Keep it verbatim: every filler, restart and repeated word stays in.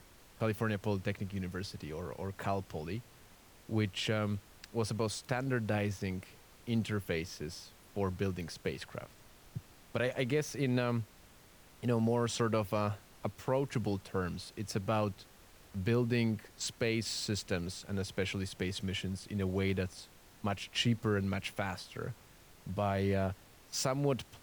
California Polytechnic University, or, or Cal Poly, which um, was about standardizing interfaces for building spacecraft. But I, I guess in um, you know more sort of uh, approachable terms, it's about building space systems and especially space missions in a way that's much cheaper and much faster by uh, somewhat